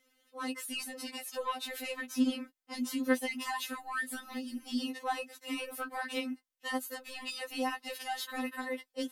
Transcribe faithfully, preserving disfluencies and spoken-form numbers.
Like season tickets to watch your favorite team, and two percent cash rewards on what you need, like paying for parking. That's the beauty of the Active Cash credit card. It's